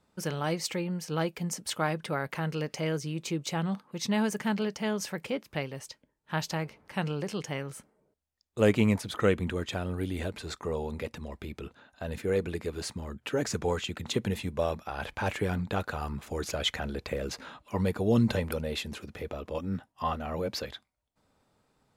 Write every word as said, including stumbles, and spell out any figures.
and live streams, like and subscribe to our Candlelit Tales YouTube channel, which now has a Candlelit Tales for Kids playlist. Hashtag Candlelittle Tales. Liking and subscribing to our channel really helps us grow and get to more people. And if you're able to give us more direct support, you can chip in a few bob at patreon.com forward slash Candlelit Tales or make a one-time donation through the PayPal button on our website.